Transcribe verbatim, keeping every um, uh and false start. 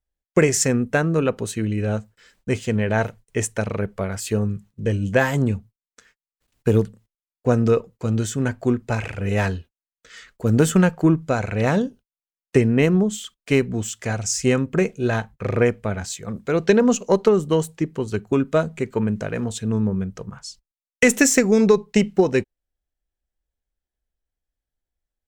presentando la posibilidad de generar esta reparación del daño. Pero cuando, cuando es una culpa real, cuando es una culpa real, tenemos que buscar siempre la reparación. Pero tenemos otros dos tipos de culpa que comentaremos en un momento más. Este segundo tipo de